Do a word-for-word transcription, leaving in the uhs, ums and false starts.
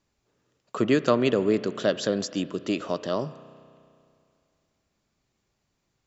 Could you tell me the way to Klapsons The Boutique Hotel